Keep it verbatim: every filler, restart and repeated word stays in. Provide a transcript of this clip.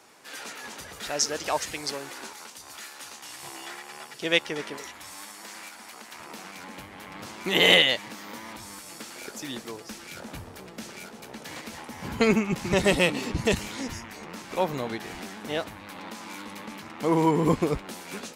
Scheiße, da hätte ich auch springen sollen. Geh weg, geh weg, geh weg. Nee. Verzieh dich bloß. Drauf noch wieder. Ja. Uh.